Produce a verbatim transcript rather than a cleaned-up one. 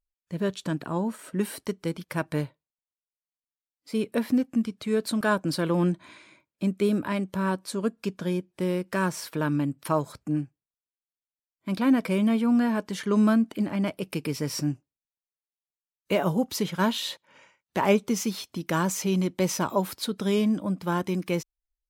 Der Wirt stand auf, lüftete die Kappe. Sie öffneten die Tür zum Gartensalon, in dem ein paar zurückgedrehte Gasflammen pfauchten. Ein kleiner Kellnerjunge hatte schlummernd in einer Ecke gesessen. Er erhob sich rasch, beeilte sich, die Gashähne besser aufzudrehen und war den Gästen